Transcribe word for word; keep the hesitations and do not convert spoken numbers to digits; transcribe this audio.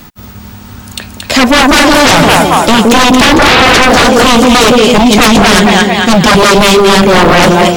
Cafodd ei gadarn yn China yn dilyn ar ôl